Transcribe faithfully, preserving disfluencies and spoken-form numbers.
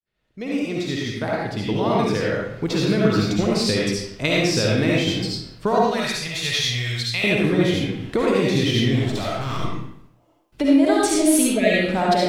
Many M T S U faculty belong to Terra, which has members in twenty states and seven nations. For all the latest M T S U news and information, go to M T S U news dot com. The Middle Tennessee Writing Project